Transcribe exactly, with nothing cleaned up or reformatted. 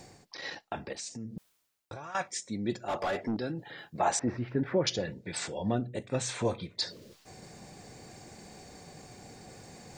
Am besten fragt die Mitarbeitenden, was sie sich denn vorstellen, bevor man etwas vorgibt.